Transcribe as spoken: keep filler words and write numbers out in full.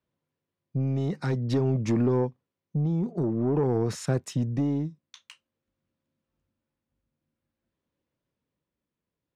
ni a jẹun jùlọ ní òwúrọ̀ Sátidé.